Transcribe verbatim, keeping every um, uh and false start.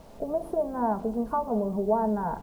กูไม่ชินอ่ะกูกินข้าวกับมึงทุกวันอ่ะ